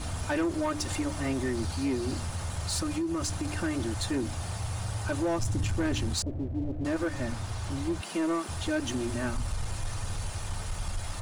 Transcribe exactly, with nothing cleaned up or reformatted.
I don't want to feel angry with you, so you must be kinder too. I've lost a treasure such as you have never had, and you cannot judge me now.